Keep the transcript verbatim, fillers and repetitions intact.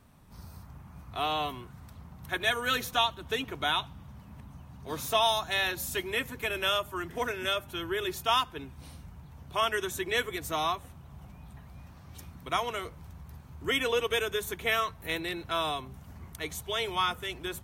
um, have never really stopped to think about or saw as significant enough or important enough to really stop and ponder the significance of. But I want to read a little bit of this account and then um, explain why I think this